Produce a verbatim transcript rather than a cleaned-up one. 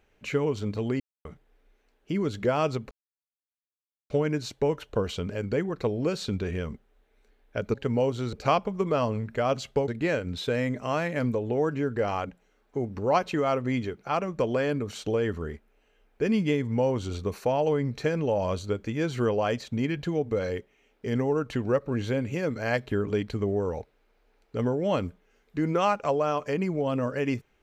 chosen to lead them. He was God's appointed spokesperson, and they were to listen to him. At the to Moses, top of the mountain, God spoke again, saying, I am the Lord your God, who brought you out of Egypt, out of the land of slavery. Then he gave Moses the following ten laws that the Israelites needed to obey in order to represent him accurately to the world. Number one, do not allow anyone or anything